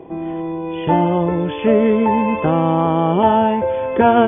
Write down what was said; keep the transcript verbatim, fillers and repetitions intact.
小时代。